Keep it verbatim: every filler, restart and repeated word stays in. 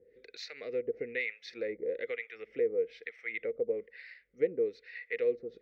some other different names, like uh, according to the flavors. If we talk about Windows, it also